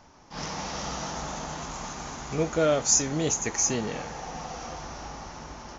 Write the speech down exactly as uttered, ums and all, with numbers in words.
Ну ка все вместе, Ксения!